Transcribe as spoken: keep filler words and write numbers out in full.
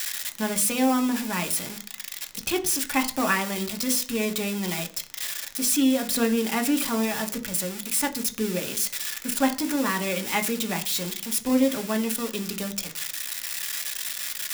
not a sail on the horizon. The tips of Crespo Island had disappeared during the night. The sea, absorbing every color of the prism except its blue rays, reflected the latter in every direction and sported a wonderful indigo tint.